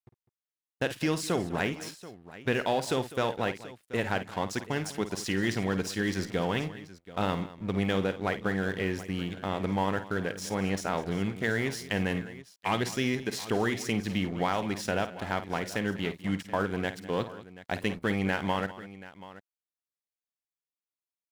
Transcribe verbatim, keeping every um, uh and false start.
that feels so right, but it also felt like it had consequence with the series and where the series is going. Um, we know that Lightbringer is the uh, the moniker that Selenius Alun carries, and then obviously the story seems to be wildly set up to have Lysander be a huge part of the next book. I think bringing that moniker